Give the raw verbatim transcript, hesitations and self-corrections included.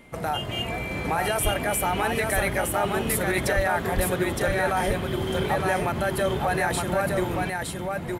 माझ्यासारखा सामान्य कार्यकर्ता लोकसभेच्या या आखाड्यामध्ये उतरलेला आहे. आपल्या मताच्या रूपाने आशीर्वाद देऊन आशीर्वाद देऊ